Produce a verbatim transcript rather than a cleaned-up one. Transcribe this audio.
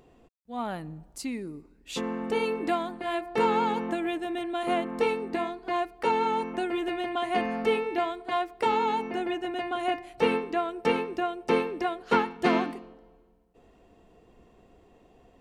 One, two, sh. Ding dong, I've got the rhythm in my head. Ding dong, I've got the rhythm in my head. Ding dong, I've got the rhythm in my head. Ding dong, ding dong, ding dong, hot dog.